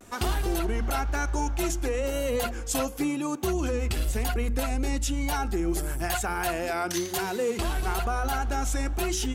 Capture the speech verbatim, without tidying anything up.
Ouro e prata conquistei, sou filho do rei, sempre temente a Deus, essa é a minha lei. Na balada sempre chique,